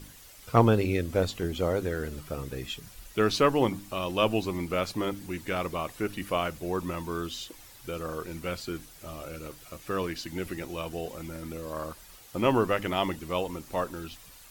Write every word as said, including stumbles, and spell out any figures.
How many investors are there in the foundation? There are several in, uh, levels of investment. We've got about fifty-five board members that are invested uh, at a, a fairly significant level, and then there are a number of economic development partners